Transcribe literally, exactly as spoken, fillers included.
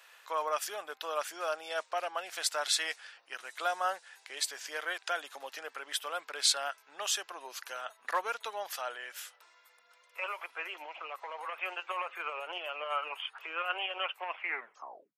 colaboración de toda la ciudadanía para manifestarse y reclaman que este cierre, tal y como tiene previsto la empresa, no se produzca. Roberto González. Es lo que pedimos, la colaboración de toda la ciudadanía. La, la ciudadanía no es consciente.